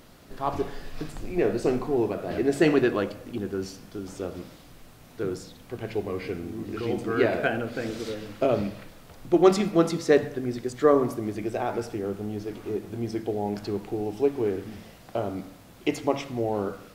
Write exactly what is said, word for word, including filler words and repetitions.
Tops it. It's, you know, there's something cool about that. In the same way that, like, you know, those those um, those perpetual motion machines, yeah, kind of things. That are... um, but once you've once you've said the music is drones, the music is atmosphere, the music it, the music belongs to a pool of liquid, um, it's much more